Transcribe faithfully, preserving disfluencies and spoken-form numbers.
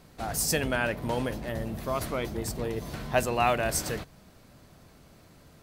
uh, cinematic moment, and Frostbite basically has allowed us to